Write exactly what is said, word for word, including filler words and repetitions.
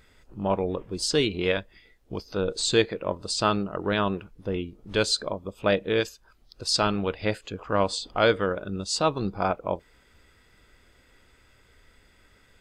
model that we see here, with the circuit of the Sun around the disk of the flat Earth, the Sun would have to cross over in the southern part of